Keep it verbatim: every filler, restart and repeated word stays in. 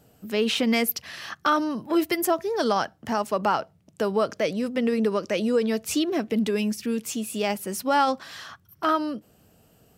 Vationist. Um, we've been talking a lot, Pelf, about the work that you've been doing, the work that you and your team have been doing through T C S as well. Um,